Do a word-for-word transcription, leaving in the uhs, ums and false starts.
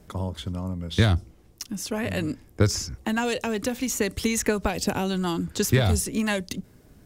Alcoholics Anonymous. Yeah. That's right. And that's and I would I would definitely say please go back to Al-Anon, just because, yeah. you know,